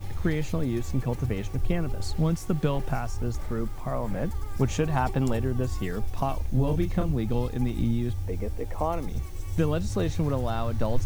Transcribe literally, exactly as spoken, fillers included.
recreational use and cultivation of cannabis. Once the bill passes through Parliament, which should happen later this year, pot will become legal in the E U's biggest economy. The legislation would allow adults